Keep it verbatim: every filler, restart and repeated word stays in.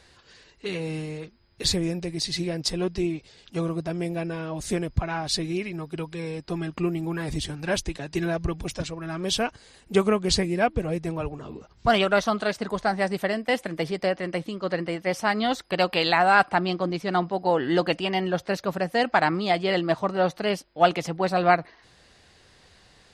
Eh, es evidente que si sigue Ancelotti, yo creo que también gana opciones para seguir y no creo que tome el club ninguna decisión drástica. Tiene la propuesta sobre la mesa, yo creo que seguirá, pero ahí tengo alguna duda. Bueno, yo creo que son tres circunstancias diferentes, treinta y siete, treinta y cinco, treinta y tres años. Creo que la edad también condiciona un poco lo que tienen los tres que ofrecer. Para mí, ayer el mejor de los tres, o al que se puede salvar